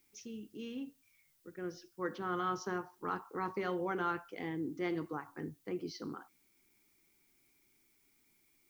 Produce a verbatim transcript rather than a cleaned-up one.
T E. We're going to support Jon Ossoff, Raphael Warnock, and Daniel Blackman. Thank you so much.